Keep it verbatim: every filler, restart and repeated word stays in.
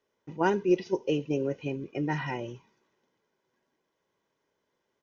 One beautiful evening with him in the hay.